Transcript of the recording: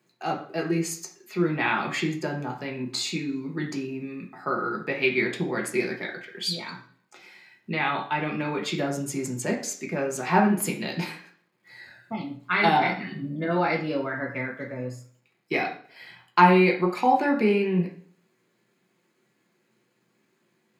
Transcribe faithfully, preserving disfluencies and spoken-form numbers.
up, at least through now, she's done nothing to redeem her behavior towards the other characters. Yeah. Now, I don't know what she does in season six because I haven't seen it. Same. I, um, I have no idea where her character goes. Yeah. I recall there being